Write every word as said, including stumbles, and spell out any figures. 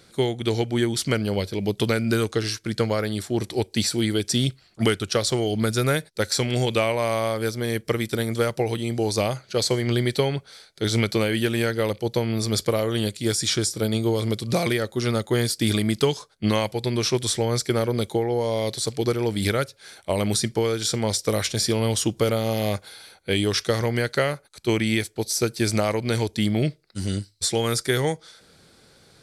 kto ho bude usmerňovať, lebo to nedokážeš pri tom varení furt od tých svojich vecí, bude to časovo obmedzené, tak som mu ho dal a viac menej prvý tréning dve a pol hodiny bol za časovým limitom, takže sme to nevideli jak, ale potom sme spravili nejakých asi šesť tréningov a sme to dali akože nakoniec v tých limitoch. No a potom došlo to slovenské národné kolo a to sa podarilo vyhrať, ale musím povedať, že som mal strašne silného supera Joška Hromiaka, ktorý je v podstate z národného tímu uh-huh. slovenského.